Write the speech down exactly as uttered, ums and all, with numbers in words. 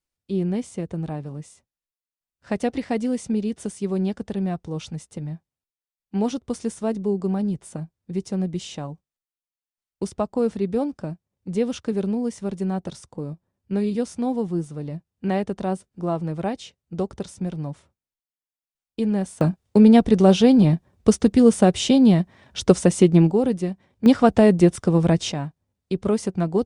И Инессе это нравилось. Хотя приходилось мириться с его некоторыми оплошностями. Может, после свадьбы угомониться, ведь он обещал. Успокоив ребенка, девушка вернулась в ординаторскую, но ее снова вызвали, на этот раз главный врач, доктор Смирнов. «Инесса, у меня предложение, поступило сообщение, что в соседнем городе не хватает детского врача и просят на год